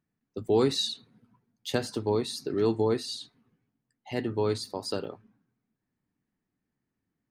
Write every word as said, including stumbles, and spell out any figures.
The voice, chest voice, the real voice, head voice falsetto.